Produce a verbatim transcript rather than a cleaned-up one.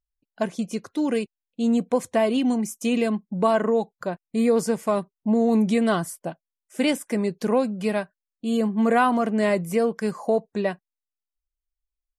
архитектурой и неповторимым стилем барокко Йозефа Муунгенаста, фресками Троггера и мраморной отделкой Хоппля.